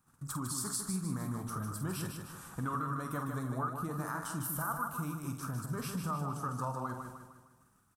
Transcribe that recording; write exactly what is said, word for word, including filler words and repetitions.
to a six-speed manual transmission. In order to make everything work, he had to actually fabricate a transmission tunnel which runs all the way